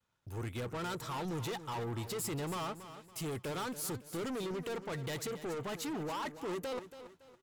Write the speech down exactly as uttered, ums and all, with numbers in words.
भुरगेपणांत हांव म्हजे आवडीचे सिनेमा थिएटरांत सत्तर मिमी पड्ड्याचेर पळोवपाची वाट पळयतालों.